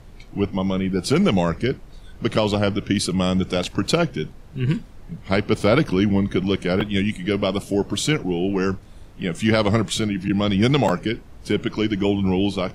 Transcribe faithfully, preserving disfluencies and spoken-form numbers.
with my money that's in the market because I have the peace of mind that that's protected. Mm-hmm. Hypothetically, one could look at it, you know, you could go by the four percent rule where, you know, if you have one hundred percent of your money in the market, typically the golden rule is I